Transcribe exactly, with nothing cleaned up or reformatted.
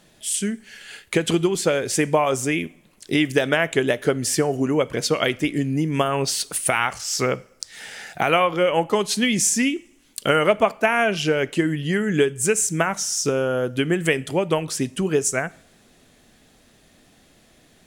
dessus, que Trudeau s'est basé, et évidemment que la commission Rouleau, après ça, a été une immense farce. Alors, euh, on continue ici. Un reportage euh, qui a eu lieu le dix mars euh, deux mille vingt-trois, donc c'est tout récent.